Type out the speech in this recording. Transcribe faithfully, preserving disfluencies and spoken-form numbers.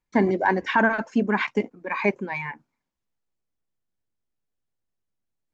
عشان نبقى نتحرك فيه براحت... براحتنا يعني.